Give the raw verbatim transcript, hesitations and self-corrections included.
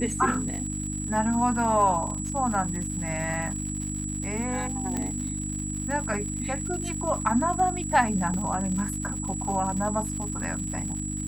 ですよね。なるほど、そうなんですね。えー、はい。なんか逆にこう穴場みたいなのありますか？ここは穴場スポットだよみたいな。